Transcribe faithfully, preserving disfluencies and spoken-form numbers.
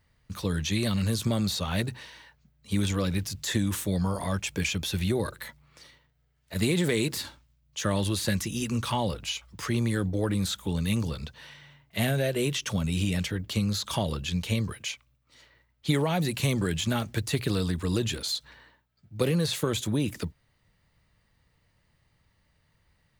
clergy. On his mom's side, he was related to two former archbishops of York. At the age of eight, Charles was sent to Eton College, a premier boarding school in England, and at age twenty, he entered King's College in Cambridge. He arrives at Cambridge not particularly religious, but in his first week, the